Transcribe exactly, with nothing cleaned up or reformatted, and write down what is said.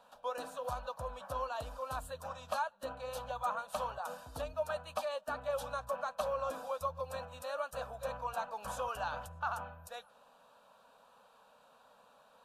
Por eso ando con mi tola y con la seguridad de que ellas bajan sola. Tengo más etiqueta que una Coca-Cola y juego con el dinero, antes jugué con la consola.